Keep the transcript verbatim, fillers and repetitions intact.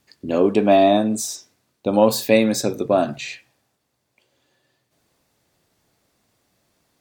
No demands. The most famous of the bunch.